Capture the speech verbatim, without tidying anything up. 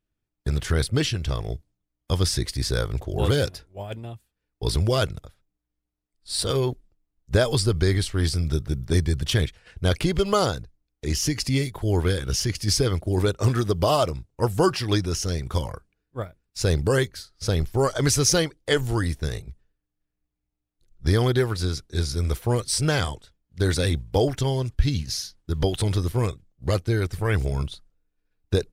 in the transmission tunnel of a sixty-seven Corvette. Wasn't wide enough? Wasn't wide enough. So that was the biggest reason that the, they did the change. Now, keep in mind, a sixty-eight Corvette and a sixty-seven Corvette under the bottom are virtually the same car. Right. Same brakes, same front. I mean, it's the same everything. The only difference is, is in the front snout, there's a bolt-on piece that bolts onto the front right there at the frame horns that